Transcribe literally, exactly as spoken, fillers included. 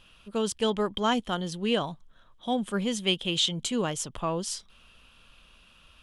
There goes Gilbert Blythe on his wheel. Home for his vacation, too, I suppose.